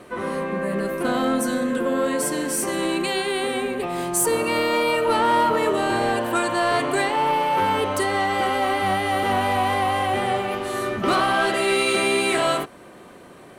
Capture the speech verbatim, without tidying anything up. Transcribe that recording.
Then a thousand voices singing, singing while we work for that great day. Body of